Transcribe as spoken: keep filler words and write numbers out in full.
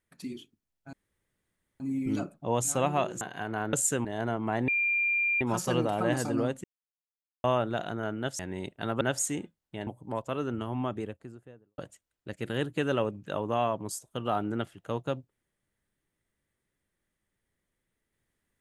كتير يعني. مم. لا هو الصراحة يعني أنا عن بس أنا مع إني حسن معترض عليها ومتحمس عنها. دلوقتي. اه لا انا عن نفسي يعني انا بنفسي يعني معترض ان هم بيركزوا فيها دلوقتي، لكن غير كده لو الاوضاع مستقرة عندنا في الكوكب